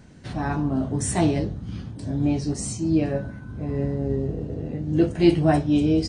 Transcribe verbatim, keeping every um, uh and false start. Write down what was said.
femmes au Sahel, mais aussi euh, euh, le plaidoyer